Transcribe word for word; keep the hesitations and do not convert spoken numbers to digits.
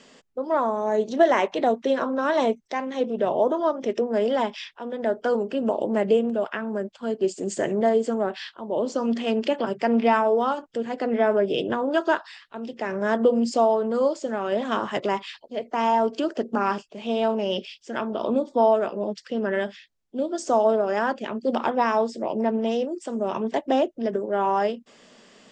Đúng rồi, với lại cái đầu tiên ông nói là canh hay bị đổ đúng không? Thì tôi nghĩ là ông nên đầu tư một cái bộ mà đem đồ ăn mình thuê kiểu xịn xịn đi, xong rồi ông bổ sung thêm các loại canh rau á, tôi thấy canh rau là dễ nấu nhất á. Ông chỉ cần à, đun sôi nước xong rồi á họ hoặc là có thể tao trước thịt bò, thịt heo nè, xong rồi ông đổ nước vô rồi một- khi mà nước nó sôi rồi á thì ông cứ bỏ rau xong rồi ông nêm nếm xong rồi ông tắt bếp là được rồi.